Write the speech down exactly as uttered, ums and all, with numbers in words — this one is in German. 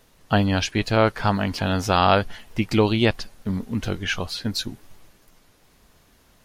Ein Jahr später kam ein kleiner Saal, die Gloriette, im Untergeschoss hinzu.